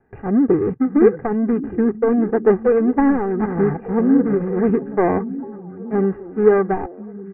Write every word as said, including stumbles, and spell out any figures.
can be. Mm-hmm. You can be two things at the same time. You can be grateful and feel that